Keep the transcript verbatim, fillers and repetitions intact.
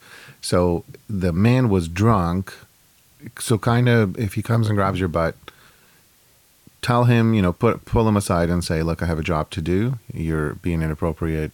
So the man was drunk. So kind of, if he comes and grabs your butt, tell him, you know, put pull him aside and say, look, I have a job to do. You're being inappropriate.